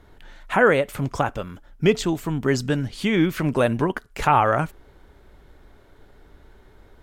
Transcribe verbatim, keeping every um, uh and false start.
Harriet from Clapham, Mitchell from Brisbane, Hugh from Glenbrook, Cara